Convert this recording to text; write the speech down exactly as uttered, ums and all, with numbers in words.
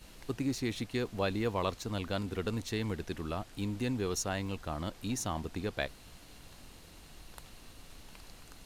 സാമ്പത്തിക ശേഷിക്ക് വലിയ വളർച്ച നൽകാൻ ദൃഢനിശ്ചയമെടുത്തിട്ടുള്ള ഇന്ത്യൻ വ്യവസായങ്ങൾക്കാണ് ഈ സാമ്പത്തിക പാക്കേജ്.